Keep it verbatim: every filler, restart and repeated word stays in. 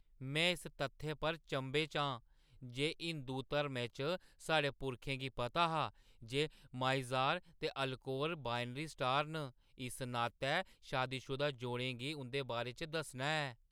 में इस तत्थै पर चंभे च आं जे हिंदू धर्मै च साढ़े पुरखें गी पता हा जे माइज़ार ते अल्कोर बाइनरी स्टार न, इस नातै शादीशुदा जोड़ें गी उं'दे बारे च दस्सना ऐ।